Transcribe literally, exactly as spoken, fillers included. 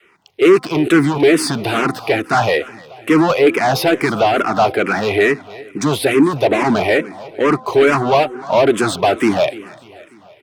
ایک انٹرویو میں سدھارتھ کہتا ہے کہ وہ ایک ایسا کردار ادا کر رہے ہیں جو ذہنی دباؤ میں ہے اور کھویا ہوا اور جذباتی ہے۔